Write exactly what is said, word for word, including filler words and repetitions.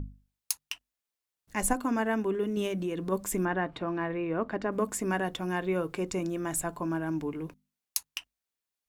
Asako marambulu ni e dier boksi maratong' ariyo, kata boksi maratong' ariyo oket e nyim asako marambulu.